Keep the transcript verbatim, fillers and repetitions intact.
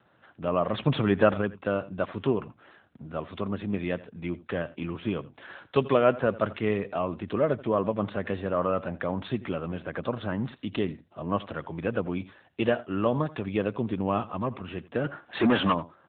De la responsabilitat repte de futur, del futur més immediat, diu que il·lusió. Tot plegat perquè el titular actual va pensar que ja era hora de tancar un cicle de més de catorze anys i que ell, el nostre convidat d'avui, era l'home que havia de continuar amb el projecte, si més no,